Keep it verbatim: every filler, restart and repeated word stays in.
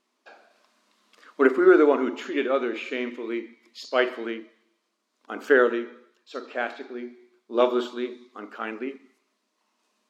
What if we were the one who treated others shamefully, spitefully, unfairly, sarcastically, lovelessly, unkindly?